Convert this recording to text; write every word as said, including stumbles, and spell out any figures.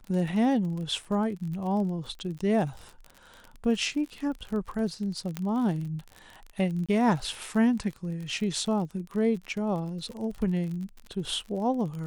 The hen was frightened almost to death, but she kept her presence of mind and gasped frantically as she saw the great jaws opening to swallow her.